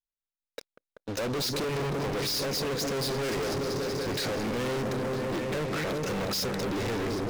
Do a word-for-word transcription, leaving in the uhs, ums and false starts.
Double skin over sensor extension radio, which have made the aircraft unacceptably heavy.